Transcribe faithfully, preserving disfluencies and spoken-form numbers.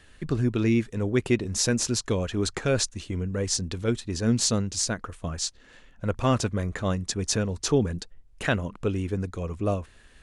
People who believe in a wicked and senseless God who has cursed the human race and devoted his own son to sacrifice, and a part of mankind to eternal torment, cannot believe in the God of love.